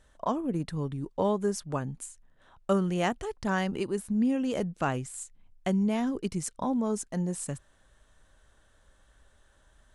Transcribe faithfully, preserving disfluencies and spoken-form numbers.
already told you all this once, only at that time it was merely advice, and now it is almost a necessity.